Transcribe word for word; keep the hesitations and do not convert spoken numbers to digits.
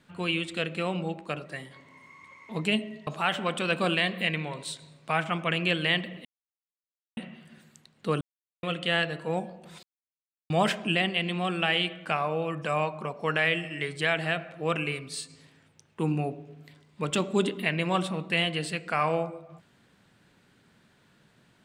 को यूज करके वो मूव करते हैं। ओके, तो फर्स्ट बच्चों देखो लैंड एनिमल्स। फर्स्ट हम पढ़ेंगे लैंड। तो एनिमल क्या है देखो, most land animal like cow, dog, crocodile, lizard है फोर लिम्स टू मूव। बच्चों कुछ एनिमल्स होते हैं जैसे काओ,